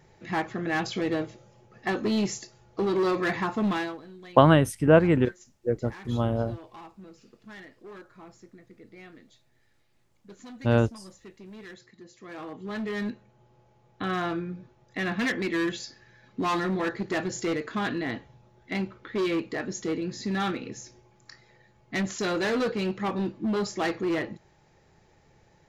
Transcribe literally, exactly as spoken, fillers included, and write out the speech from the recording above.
impact from an asteroid of at least a little over a half a mile in length. Bana eskiler geliyor aklıma ya. But something as small as fifty meters could destroy all of London, um, and one hundred meters long or more could devastate a continent and create devastating tsunamis. And so they're looking probably most likely at